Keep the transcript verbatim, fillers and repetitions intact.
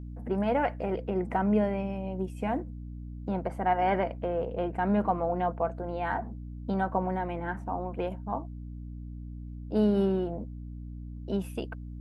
primero el, el cambio de visión y empezar a ver eh, el cambio como una oportunidad y no como una amenaza o un riesgo. Y, y sí,